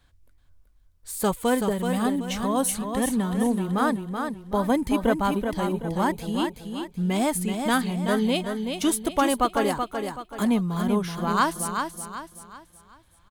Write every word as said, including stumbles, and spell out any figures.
સફર દરમિયાન છ સીટર નાનું વિમાન પવનથી પ્રભાવિત થયું હોવાથી મેં સીટના હેન્ડલને ચુસ્તપણે પકડ્યા અને મારો શ્વાસ